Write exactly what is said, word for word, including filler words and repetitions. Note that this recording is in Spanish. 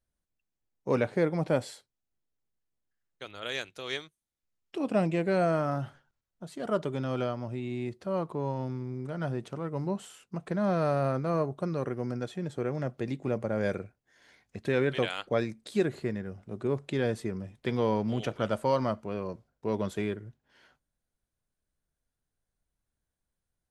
Hola, Ger, ¿cómo estás? ¿Qué onda, Brian? ¿Todo bien? Todo tranqui acá. Hacía rato que no hablábamos y estaba con ganas de charlar con vos. Más que nada andaba buscando recomendaciones sobre alguna película para ver. Estoy abierto a Mira, cualquier género, lo que vos quieras decirme. Tengo muchas uh, me, plataformas, puedo, puedo conseguir.